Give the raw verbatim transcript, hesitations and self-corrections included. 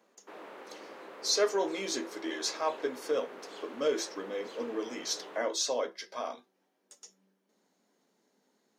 Several music videos have been filmed, but most remain unreleased outside Japan.